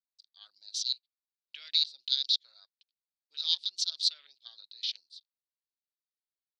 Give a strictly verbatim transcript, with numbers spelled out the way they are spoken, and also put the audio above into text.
are messy, dirty, sometimes corrupt, with often self-serving politicians.